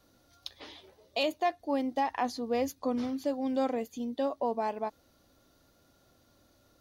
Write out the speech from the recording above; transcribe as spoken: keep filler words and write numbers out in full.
Esta cuenta a su vez con un segundo recinto o barbacoa.